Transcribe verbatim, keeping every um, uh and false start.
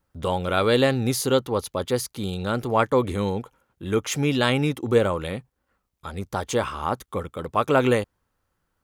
दोंगरावेल्यान निसरत वचपाच्या स्कियिंगांत वांटो घेवंक लक्ष्मी लायनींत उबें रावलें, आनी ताचे हात कडकडपाक लागले.